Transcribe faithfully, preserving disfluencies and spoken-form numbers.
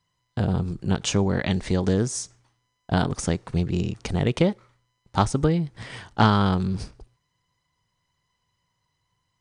Um, not sure where Enfield is. Uh, looks like maybe Connecticut, possibly. Um,